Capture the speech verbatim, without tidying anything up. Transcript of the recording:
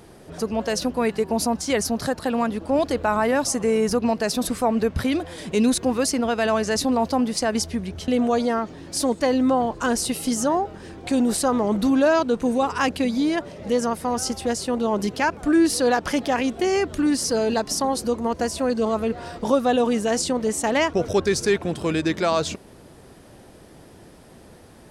Les augmentations qui ont été consenties, elles sont très très loin du compte et par ailleurs c'est des augmentations sous forme de primes et nous ce qu'on veut c'est une revalorisation de l'ensemble du service public. Les moyens sont tellement insuffisants que nous sommes en douleur de pouvoir accueillir des enfants en situation de handicap, plus la précarité, plus l'absence d'augmentation et de revalorisation des salaires. Pour protester contre les déclarations